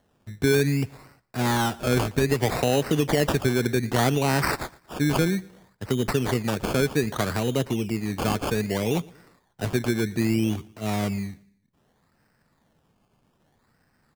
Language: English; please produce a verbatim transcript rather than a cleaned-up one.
been uh, as big of a haul for the Jets if it would have been done last season. I think in terms of Mark Sosa and Connor Hellebuyck, it would be the exact same way. I think it would be um,